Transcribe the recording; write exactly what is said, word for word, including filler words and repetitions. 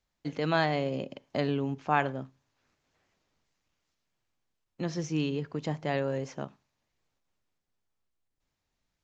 el tema de el lunfardo. No sé si escuchaste algo de eso.